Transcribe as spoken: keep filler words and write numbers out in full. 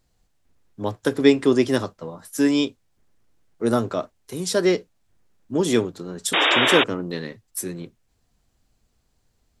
全く勉強できなかったわ。普通に、俺なんか、電車で文字読むと、ね、ちょっと気持ち悪くなるんだよね、普通に。